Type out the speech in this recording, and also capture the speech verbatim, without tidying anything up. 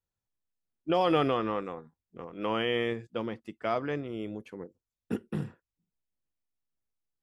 No, no, no, no, no, no, no es domesticable ni mucho menos.